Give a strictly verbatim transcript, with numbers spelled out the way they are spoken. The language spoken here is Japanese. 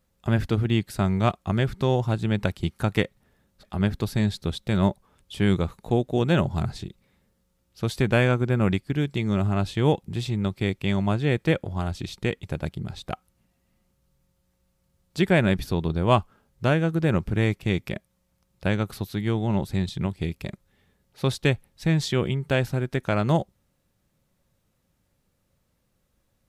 アメフトフリークさんがアメフトを始めたきっかけ、アメフト選手としての中学高校でのお話、そして大学でのリクルーティングの話を自身の経験を交えてお話ししていただきました。次回のエピソードでは大学でのプレー経験、大学卒業後の選手の経験、そして選手を引退されてからの